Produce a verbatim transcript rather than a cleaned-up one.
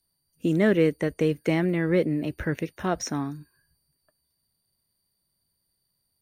He noted that they've damn near written a perfect pop song.